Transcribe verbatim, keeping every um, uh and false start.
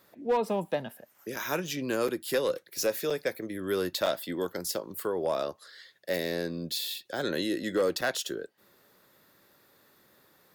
was of benefit. Yeah, how did you know to kill it? Because I feel like that can be really tough. You work on something for a while, and I don't know, you, you grow attached to it.